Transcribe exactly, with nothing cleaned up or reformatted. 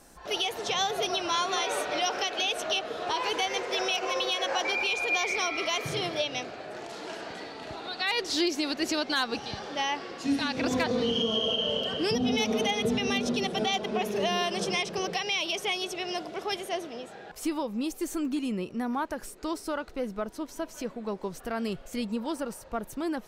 Я сначала занималась легкой атлетикой, а когда, например, на меня нападут, я что должна убегать все время. Помогает в жизни вот эти вот навыки? Да. Как? Расскажи. Ну, например, когда на тебя мальчики нападают, ты просто э, начинаешь кулаками, а если они тебе много проходят, сразу вниз. Всего вместе с Ангелиной на матах сто сорок пять борцов со всех уголков страны. Средний возраст спортсменов